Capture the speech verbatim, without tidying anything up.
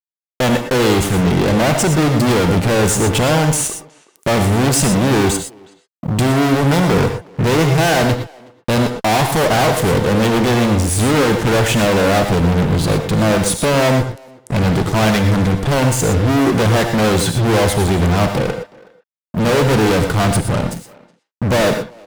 an A for me, and that's a big deal because the Giants of recent years, do you remember, they had an awful outfield, and they were getting zero production out of their outfield, and it was like Denard Span and a declining Hunter Pence, and who the heck knows who else was even out there. Nobody of consequence. But